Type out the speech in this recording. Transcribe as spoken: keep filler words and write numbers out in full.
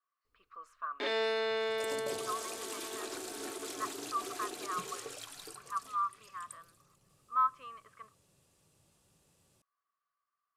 people's families. On this edition, let's talk about the Elwoods. We have Martine Adams. Martine is going to